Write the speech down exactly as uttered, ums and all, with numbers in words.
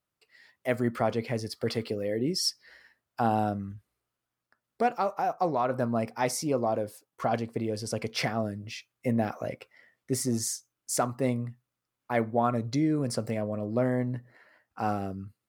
every project has its particularities. Um, but a, a lot of them, like I see a lot of project videos as like a challenge in that, like, this is something I want to do and something I want to learn. Um,